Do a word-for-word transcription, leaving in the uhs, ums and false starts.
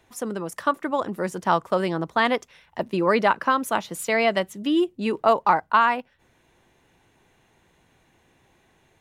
some of the most comfortable and versatile clothing on the planet at vuori.com slash hysteria. That's V U O R I.